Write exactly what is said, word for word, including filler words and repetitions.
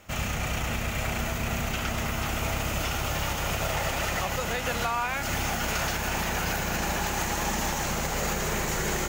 अब तो सही चल रहा है।